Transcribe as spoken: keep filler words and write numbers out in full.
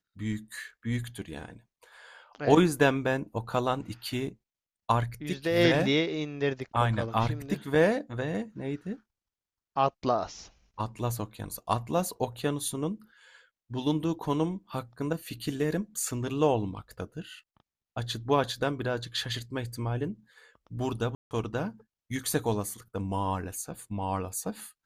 büyük, büyüktür yani. O Evet. yüzden ben o kalan iki Arktik ve yüzde elliye indirdik aynen bakalım. Şimdi Arktik ve ve neydi? Atlas. Atlas Okyanusu. Atlas Okyanusu'nun bulunduğu konum hakkında fikirlerim sınırlı olmaktadır. Açı, bu açıdan birazcık şaşırtma ihtimalin burada bu soruda yüksek olasılıkta maalesef maalesef